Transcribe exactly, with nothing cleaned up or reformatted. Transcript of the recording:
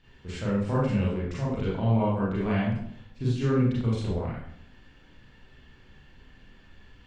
which had unfortunately trumpeted Anwar Berbiland his journey to Costawana.